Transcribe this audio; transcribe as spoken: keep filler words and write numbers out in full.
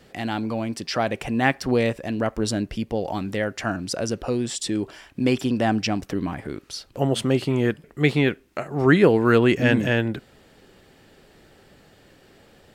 and I'm going to try to connect with and represent people on their terms, as opposed to making them jump through my hoops. Almost making it making it real, really, and mm. and